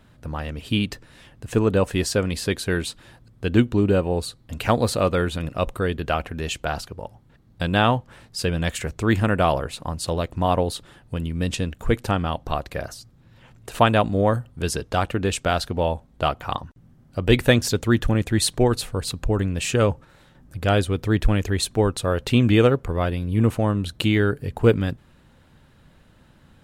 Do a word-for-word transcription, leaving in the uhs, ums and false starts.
the Miami Heat, the Philadelphia seventy-sixers, the Duke Blue Devils, and countless others in an upgrade to Doctor Dish basketball. And now, save an extra three hundred dollars on select models when you mention Quick Timeout Podcast. To find out more, visit D R dish basketball dot com. A big thanks to three twenty-three Sports for supporting the show. The guys with three twenty-three Sports are a team dealer providing uniforms, gear, equipment.